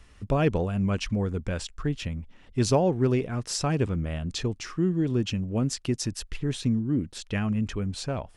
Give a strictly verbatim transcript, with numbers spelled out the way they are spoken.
The Bible, and much more the best preaching, is all really outside of a man till true religion once gets its piercing roots down into himself.